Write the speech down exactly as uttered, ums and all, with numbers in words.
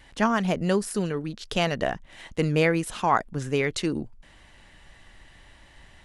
John had no sooner reached Canada than Mary's heart was there too.